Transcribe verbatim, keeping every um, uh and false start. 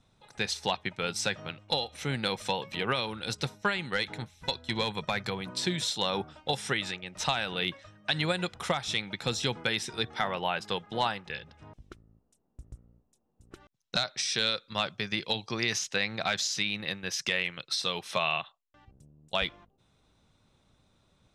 this Flappy Bird segment up through no fault of your own, as the frame rate can fuck you over by going too slow or freezing entirely, and you end up crashing because you're basically paralysed or blinded. That shirt might be the ugliest thing I've seen in this game so far. Like,